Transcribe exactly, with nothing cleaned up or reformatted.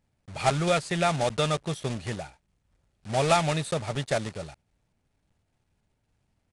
ଭାଲୁ ଆସିଲା ମଦନକୁ ଶୁଙ୍ଘିଲା, ମଲା ମଣିଷ ଭାବି ଚାଲିଗଲା।